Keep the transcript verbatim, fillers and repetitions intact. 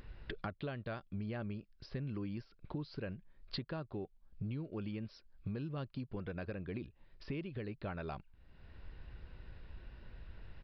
Atlanta, Miami, send Lewis, கூஸ்ரன், Chicago, new Orleans, Milwaukee போன்ற நகரங்களில் சேரிகளை காணலாம்.